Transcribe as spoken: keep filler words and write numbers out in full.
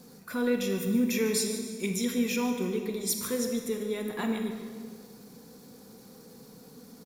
College of New Jersey et dirigeant de l'Église presbytérienne américaine.